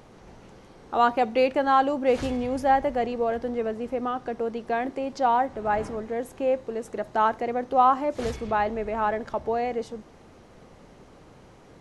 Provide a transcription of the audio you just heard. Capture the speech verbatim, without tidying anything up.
अवांखे update कंदालू। Breaking news है तो गरीब औरतुनि जे वज़ीफ़े में कटौती करण ते चार डिवाइस होल्डर्स के पुलिस गिरफ्तार करे वरितो है। पुलिस मोबाइल में विहारण खां पोइ रिश्वत